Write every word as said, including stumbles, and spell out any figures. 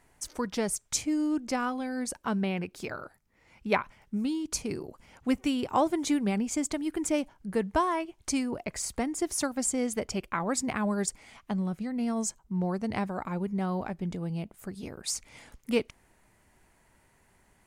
for just two dollars a manicure. Yeah, me too. With the Olive and June Mani system, you can say goodbye to expensive services that take hours and hours and love your nails more than ever. I would know. I've been doing it for years. Get